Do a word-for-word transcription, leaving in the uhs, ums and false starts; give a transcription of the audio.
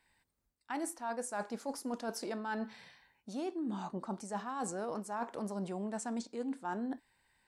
Eines Tages sagt die Fuchsmutter zu ihrem Mann: »Jeden Morgen kommt dieser Hase und sagt unseren Jungen, dass er mich irgendwann